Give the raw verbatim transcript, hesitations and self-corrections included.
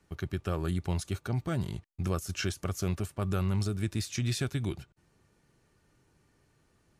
капитала японских компаний, двадцать шесть процентов по данным за две тысячи десятый год.